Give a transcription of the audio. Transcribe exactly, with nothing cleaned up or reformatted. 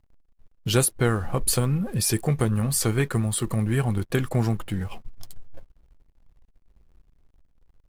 Jasper Hobson et ses compagnons savaient comment se conduire en de telles conjonctures.